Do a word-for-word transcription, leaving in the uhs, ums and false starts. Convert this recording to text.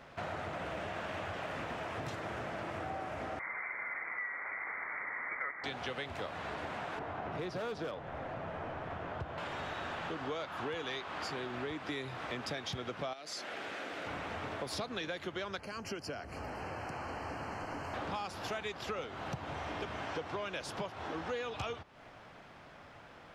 In Jovinko. Here's Ozil. Good work, really, to read the intention of the pass. Well, suddenly they could be on the counter-attack. Pass threaded through. De, De Bruyne spot a real open.